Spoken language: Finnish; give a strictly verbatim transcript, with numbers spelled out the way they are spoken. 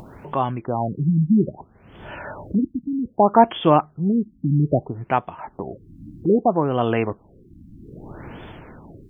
mikä on ihan hyvä. Nyt kannattaa katsoa, mistä mitä kun se tapahtuu. Leipä voi olla leivottu